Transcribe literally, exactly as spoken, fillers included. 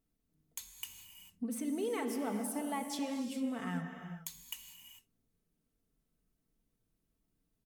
Musulmi na zuwa masallaci ran Juma'a.